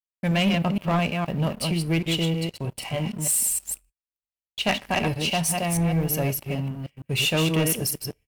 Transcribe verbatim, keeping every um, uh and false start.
Remain upright but not too rigid or tense. Check that your chest area is open, with shoulders as